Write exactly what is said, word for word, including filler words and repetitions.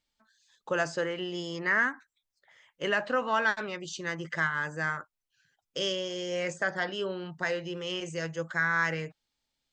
con la sorellina e la trovò la mia vicina di casa e è stata lì un paio di mesi a giocare